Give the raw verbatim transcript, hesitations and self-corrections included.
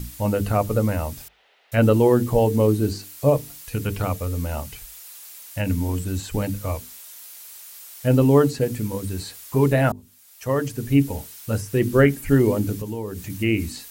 on the top of the mount. And the Lord called Moses up to the top of the mount. And Moses went up. And the Lord said to Moses, Go down, charge the people, lest they break through unto the Lord to gaze